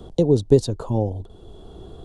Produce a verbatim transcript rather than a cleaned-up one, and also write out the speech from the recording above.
It was bitter cold.